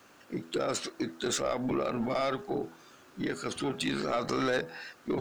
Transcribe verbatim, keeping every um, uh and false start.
इक्तिसाबुल अनवार को ये खसूसी ज़ात है कि